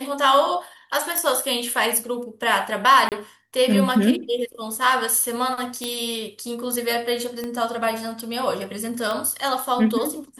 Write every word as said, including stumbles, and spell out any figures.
contar o- as pessoas que a gente faz grupo para trabalho. Teve uma Uhum. querida responsável essa semana que, que inclusive era pra gente apresentar o trabalho de anatomia hoje. Apresentamos, ela faltou Uhum.